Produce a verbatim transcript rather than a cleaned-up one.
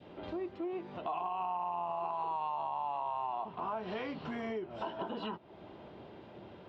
Tweet, tweet. Oh, I hate peeps.